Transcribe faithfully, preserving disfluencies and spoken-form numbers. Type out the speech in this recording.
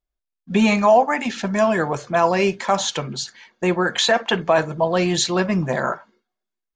Being already familiar with Malay customs, they were accepted by the Malays living there.